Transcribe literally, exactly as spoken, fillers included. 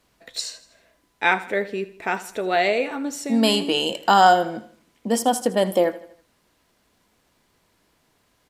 after he passed away, I'm assuming? Maybe. Um, this must have been their